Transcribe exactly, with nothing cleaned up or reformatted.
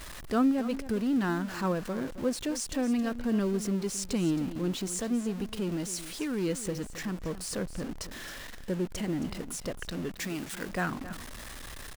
Doña Victorina, however, was just turning up her nose in disdain when she suddenly became as furious as a trampled serpent. The lieutenant had stepped on the train of her gown.